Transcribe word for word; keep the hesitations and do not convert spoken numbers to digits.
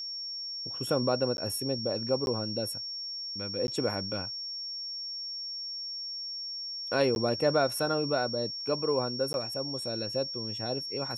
وخصوصا بعد ما اتقسمت بقت جبر وهندسة، ما بقتش بحبها. ايوه، وبعد كده بقى في ثانوي بقى بقت جبر وهندسة وحساب مثلثات ومش عارف ايه،